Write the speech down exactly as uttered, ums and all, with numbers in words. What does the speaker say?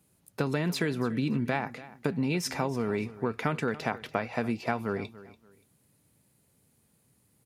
The Lancers were beaten back, but Ney's cavalry were counterattacked by heavy cavalry.